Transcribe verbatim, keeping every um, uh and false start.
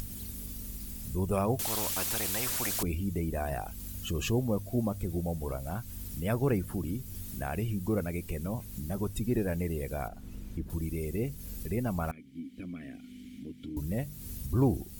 Thutha wa gũkorwo atarĩ na iburi kwa ihinda iraya, cũcũ ũmwe kuma Kĩgumo Mũrang'a nĩagũra iburi na arĩhingũra na gĩkeno na gũtigĩrĩra nĩ rĩega. Iburi rĩrĩ rĩna marangi ta maya: mũtune, blue,